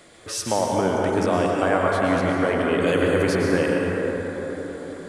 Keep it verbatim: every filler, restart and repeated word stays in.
smart move because I, I am actually using it regularly every, every single day.